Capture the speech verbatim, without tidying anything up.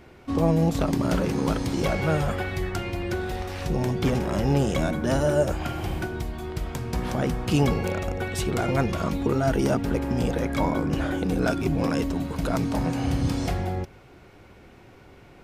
Tong sama Ray Martiana. Kemudian ini ada Viking silangan Ampularia Black Miracle. Nah, ini lagi mulai tumbuh kantong.